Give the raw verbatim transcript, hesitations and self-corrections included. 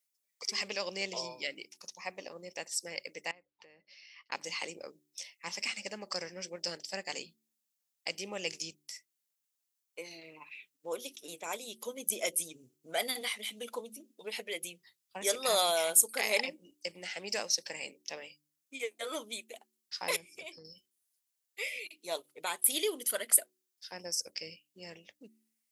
كنت بحب الاغنيه اللي فيه، اه يعني كنت بحب الاغنيه بتاعت اسمها بتاعت عبد الحليم قوي. على فكره احنا كده ما قررناش برضه هنتفرج على ايه، قديم ولا جديد؟ آه، بقول لك ايه، تعالي كوميدي قديم، بما اننا نحن بنحب الكوميدي وبنحب القديم. خلاص يبقى عبد يلا الحليم، سكر آه، هانم. ابن ابن حميدو او سكر هانم، تمام. يلا بينا. خلاص اوكي. يلا ابعتيلي ونتفرج سوا. خلاص اوكي يلا.